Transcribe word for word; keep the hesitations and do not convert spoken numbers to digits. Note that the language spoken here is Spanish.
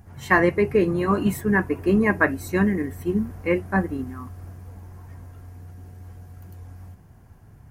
Ya de pequeño hizo una pequeña aparición en el film "El padrino".